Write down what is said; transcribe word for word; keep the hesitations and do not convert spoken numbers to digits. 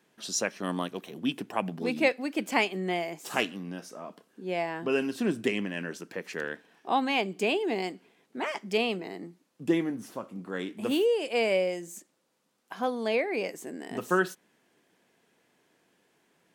the section where I'm like, okay, we could probably... We could we could tighten this. Tighten this up. Yeah. But then as soon as Damon enters the picture... Oh, man, Damon. Matt Damon. Damon's fucking great. The he is hilarious in this. The first...